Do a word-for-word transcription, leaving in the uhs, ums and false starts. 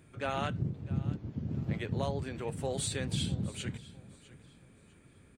guard and get lulled into a false sense of security.